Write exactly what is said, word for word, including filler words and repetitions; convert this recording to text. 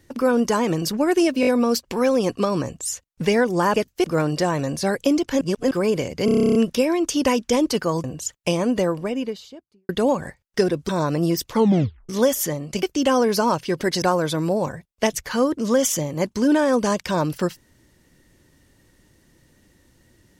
Lab-grown diamonds worthy of your most brilliant moments. Their lab-grown diamonds are independently graded and guaranteed identical, and they're ready to ship to your door. Go to Bomb and use promo LISTEN to get fifty dollars off your purchase dollars or more. That's code LISTEN at Blue Nile dot com for